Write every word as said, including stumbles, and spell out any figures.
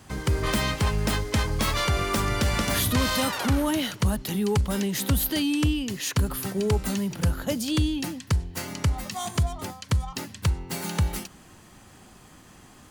Что такое потрепанный, что стоишь, как вкопанный, проходи.